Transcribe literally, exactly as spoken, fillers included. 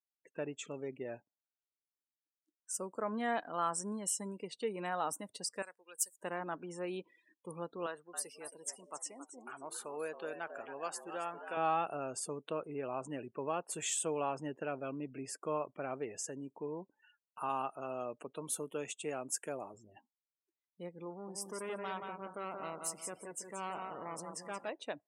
který člověk je. Jsou kromě lázní Jeseník ještě jiné lázně v České republice, které nabízejí tuhletu léčbu psychiatrickým pacientům? Ano, jsou. Je to jedna Karlova Studánka, jsou to i lázně Lipova, což jsou lázně teda velmi blízko právě Jeseníku, a potom jsou to ještě Janské lázně. Jak dlouhou historii má tato psychiatrická lázeňská péče?